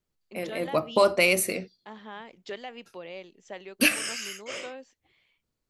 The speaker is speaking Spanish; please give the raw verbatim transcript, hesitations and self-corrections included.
El, Yo el la vi, guapote ese. ajá, yo la vi por él. Salió como unos minutos